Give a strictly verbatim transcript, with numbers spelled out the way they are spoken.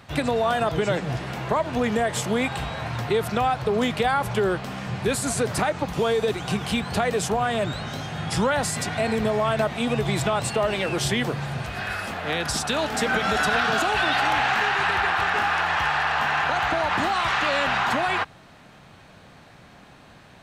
In the lineup in a, probably next week, if not the week after. This is the type of play that can keep Titus Ryan dressed and in the lineup, even if he's not starting at receiver. And still tipping the Toledo's over. That ball blocked, and Dwight